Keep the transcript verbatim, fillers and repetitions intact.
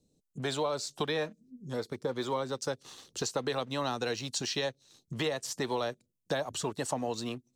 vizuál, studie, respektive vizualizace přestavby hlavního nádraží, což je věc, ty vole, to je absolutně famózní.